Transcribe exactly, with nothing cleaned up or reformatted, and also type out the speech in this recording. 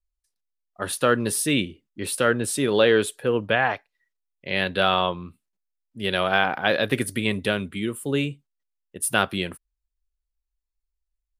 are starting to see. You're starting to see the layers peeled back. And, um, you know, I, I think it's being done beautifully. It's not being